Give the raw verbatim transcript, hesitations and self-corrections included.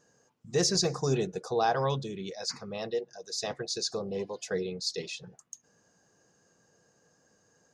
This has included the collateral duty as Commandant of the San Francisco Naval Training Station.